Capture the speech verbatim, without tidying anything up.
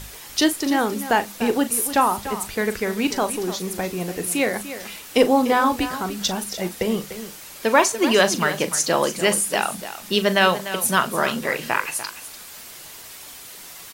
just announced that it would stop its peer-to-peer retail solutions by the end of this year. It will now become just a bank. The rest of the U S market still exists, though, even though it's not growing very fast.